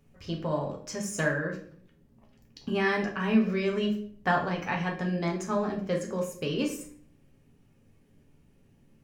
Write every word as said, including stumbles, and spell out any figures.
people to serve. And I really felt like I had the mental and physical space